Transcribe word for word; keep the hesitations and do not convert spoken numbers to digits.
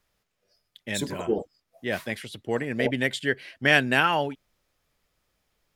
And super cool. Uh, yeah, thanks for supporting. And maybe next year, man, now